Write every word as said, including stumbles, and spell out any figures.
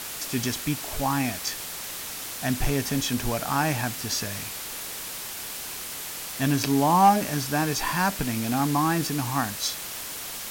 is to just be quiet and pay attention to what I have to say. And as long as that is happening in our minds and hearts,